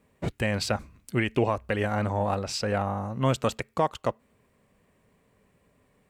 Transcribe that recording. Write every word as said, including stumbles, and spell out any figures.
yhteensä yli tuhat peliä N H L:ssä ja noista on sitten kaksi,